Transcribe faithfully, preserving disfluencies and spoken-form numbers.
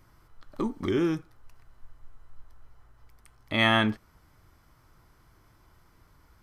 Ooh, ooh. And